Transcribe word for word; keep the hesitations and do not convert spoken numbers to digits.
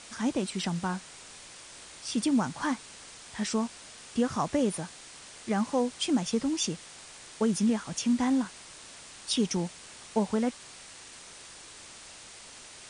还得去上班。洗净碗筷，他说，叠好被子，然后去买些东西。我已经列好清单了，记住，我回来